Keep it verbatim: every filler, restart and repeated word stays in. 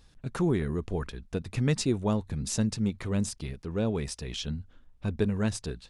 A courier reported that the committee of welcome sent to meet Kerensky at the railway station had been arrested.